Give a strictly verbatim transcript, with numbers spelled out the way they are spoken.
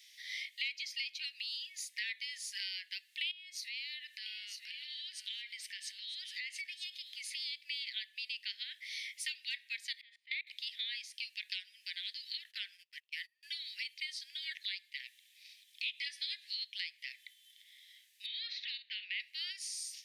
Legislature means that is uh, the place where the laws are discussed. Laws ऐसे नहीं है कि किसी एक ने आदमी ने कहा, some one person has said कि हाँ इसके ऊपर कानून बना दो और कानून बन गया. No, it is not like that. It does not work like that. Most of the members